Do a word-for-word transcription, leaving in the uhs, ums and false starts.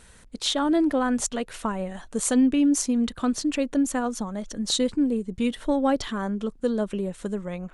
It shone and glanced like fire. The sunbeams seemed to concentrate themselves on it, and certainly the beautiful white hand looked the lovelier for the ring.